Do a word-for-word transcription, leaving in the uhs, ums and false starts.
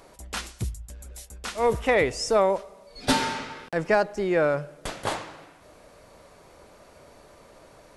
Okay, so I've got the uh,